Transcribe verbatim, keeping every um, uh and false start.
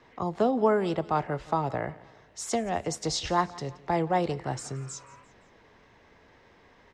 Although worried about her father, Sarah is distracted by writing lessons.